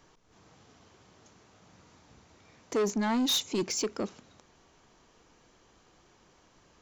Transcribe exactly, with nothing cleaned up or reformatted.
ты знаешь фиксиков